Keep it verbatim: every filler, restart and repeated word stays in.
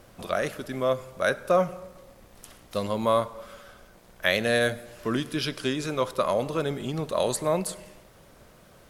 Reich wird immer weiter. Dann haben wir eine politische Krise nach der anderen im In- und Ausland.